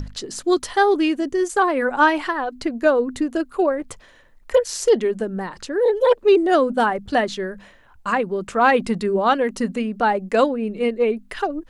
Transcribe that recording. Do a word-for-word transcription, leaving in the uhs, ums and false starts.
Just will tell thee the desire I have to go to the court. Consider the matter, and let me know thy pleasure. I will try to do honor to thee by going in a coat